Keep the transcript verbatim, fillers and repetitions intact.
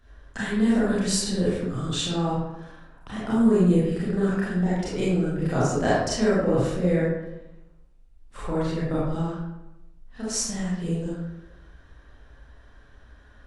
I never understood it from Aunt Shaw. I only knew he could not come back to England because of that terrible affair. Poor dear Papa. How sad he looked.